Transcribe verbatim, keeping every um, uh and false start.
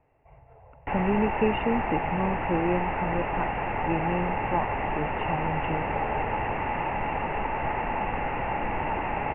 Communications with North Korean counterparts remain fraught with challenges.